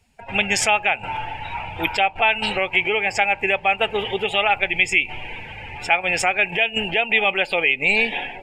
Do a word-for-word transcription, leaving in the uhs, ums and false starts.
Menyesalkan ucapan Rocky Gerung yang sangat tidak pantas untuk seorang akademisi. Sangat menyesalkan. Dan jam lima belas sore ini